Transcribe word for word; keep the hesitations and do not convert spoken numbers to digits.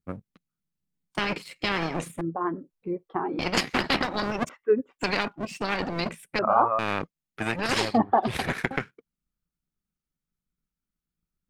Evet. Sen küçükken yemişsin, ben büyükken yedim. Onu çıtır çıtır yapmışlardı Meksika'da. A! Bir de kızarmış.